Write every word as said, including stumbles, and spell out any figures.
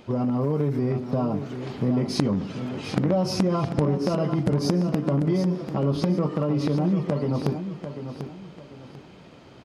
ganadores de esta elección. Gracias por estar aquí presente también a los centros tradicionalistas que nos